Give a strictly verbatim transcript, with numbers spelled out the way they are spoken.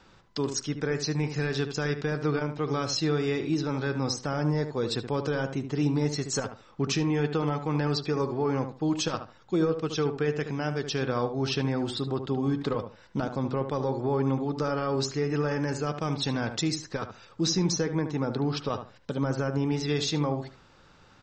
Turski predsjednik Recep Tayyip Erdogan proglasio je izvanredno stanje koje će potrajati tri mjeseca. Učinio je to nakon neuspjelog vojnog puča koji je otpočeo u petak navečer, a ugušen je u subotu ujutro. Nakon propalog vojnog udara uslijedila je nezapamćena čistka u svim segmentima društva. Prema zadnjim izvješćima u